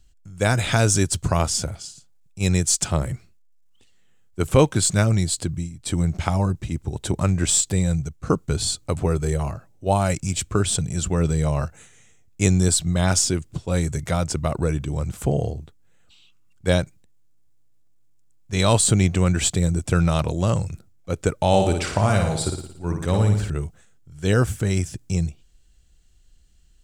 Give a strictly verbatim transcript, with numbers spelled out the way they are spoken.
that has its process in its time. The focus now needs to be to empower people to understand the purpose of where they are, why each person is where they are in this massive play that God's about ready to unfold. That they also need to understand that they're not alone, but that all the trials that we're going through, their faith in